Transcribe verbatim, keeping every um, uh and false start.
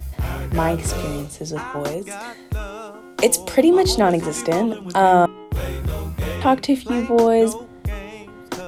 my experiences with boys, it's pretty much non-existent. Um, talked to a few boys.